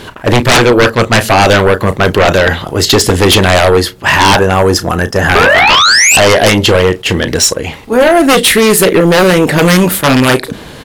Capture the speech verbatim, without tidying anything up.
I think part of it working with my father and working with my brother was just a vision I always had and always wanted to have. I, I enjoy it tremendously. Where are the trees that you're milling coming from? Like,